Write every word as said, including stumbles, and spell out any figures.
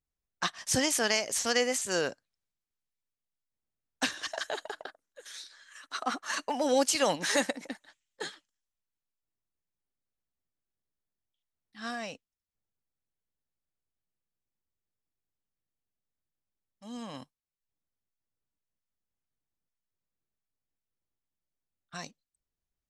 あ、それそれ、それです。もうもちろん。はい。うん。はい。